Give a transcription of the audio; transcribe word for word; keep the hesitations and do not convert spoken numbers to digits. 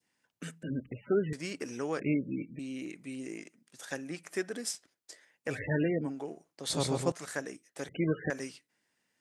الhistology دي اللي هو إيه بي بي بي بتخلّيك تدرس الخلية من جوّه، تصرُّفات تصرُّفات الخلية، تركيب الخلية.